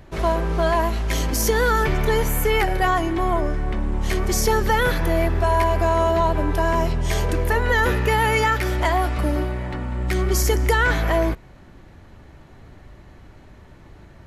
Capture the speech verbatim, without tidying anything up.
Hvis jeg aldrig siger dig imod, hvis jeg hver dag bare går op om dig, du vil mærke, at jeg er god. Hvis jeg gør alt